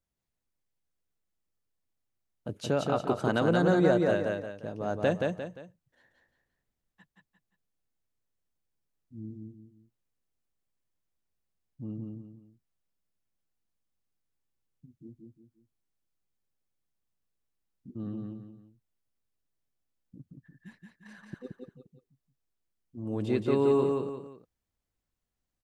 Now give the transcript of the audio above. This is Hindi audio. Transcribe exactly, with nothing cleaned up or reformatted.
अच्छा, आपको खाना बनाना भी आता है? क्या बात है। हम्म। हम्म। हम्म। मुझे तो